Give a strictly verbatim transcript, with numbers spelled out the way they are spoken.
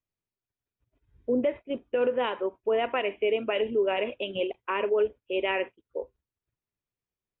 Un descriptor dado puede aparecer en varios lugares en el árbol jerárquico.